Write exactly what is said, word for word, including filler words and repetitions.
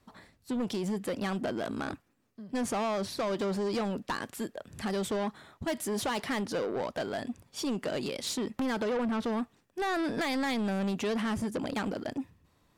Suzuki 是怎样的人吗？嗯、那时候受就是用打字的，他就说会直率看着我的人，性格也是。米纳多又问他说：“那奈奈呢？你觉得他是怎么样的人？”